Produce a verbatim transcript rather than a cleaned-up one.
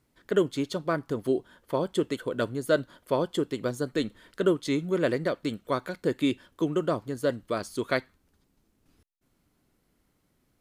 Các đồng chí trong Ban Thường vụ, Phó Chủ tịch Hội đồng Nhân dân, Phó Chủ tịch Ban dân tỉnh, các đồng chí nguyên là lãnh đạo tỉnh qua các thời kỳ cùng đông đảo nhân dân và du khách.